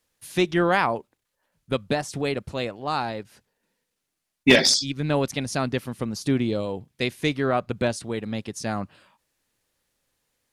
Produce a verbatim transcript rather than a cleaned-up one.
figure out the best way to play it live. Yes. Even though it's going to sound different from the studio, they figure out the best way to make it sound.